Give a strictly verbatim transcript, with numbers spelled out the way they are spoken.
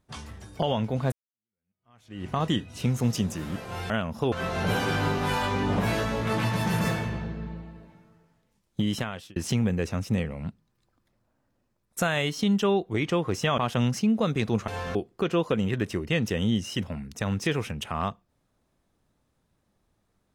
澳网公开阿什利·巴蒂轻松晋级，然后以下是新闻的详细内容。在新州、维州和西澳发生新冠病毒传播后，各州和领地的酒店检疫系统将接受审查。